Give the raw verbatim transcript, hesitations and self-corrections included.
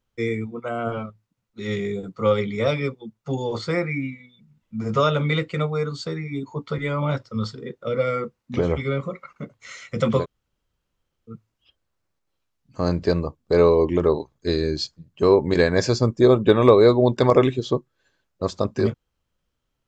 eh, una eh, probabilidad que pu- pudo ser y de todas las miles que no pudieron ser y justo llegamos a esto. No sé, ahora me Claro, explico mejor. Está un poco... claro, no entiendo. Pero claro, es, yo, mira, en ese sentido yo no lo veo como un tema religioso. No obstante,